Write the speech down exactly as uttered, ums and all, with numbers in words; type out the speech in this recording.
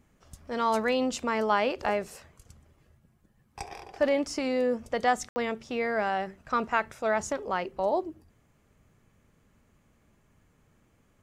Then I'll arrange my light. I've put into the desk lamp here a compact fluorescent light bulb.